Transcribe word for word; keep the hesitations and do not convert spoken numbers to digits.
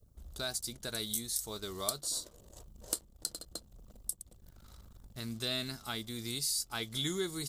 plastic that I use for the rods. And then I do this, I glue everything